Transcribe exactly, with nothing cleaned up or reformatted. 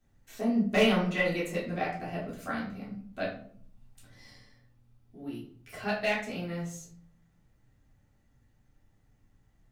Then bam, Jenny gets hit in the back of the head with a frying pan. But we cut back to Amos.